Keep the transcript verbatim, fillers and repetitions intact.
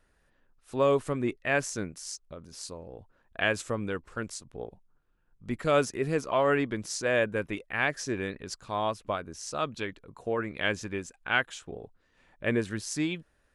flow from the essence of the soul, as from their principle, because it has already been said that the accident is caused by the subject according as it is actual, and is received